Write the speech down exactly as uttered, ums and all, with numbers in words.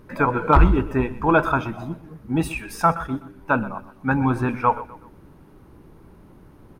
Les acteurs de Paris étaient, pour la tragédie, messieurs Saint-Prix, Talma, mademoiselle Genrot.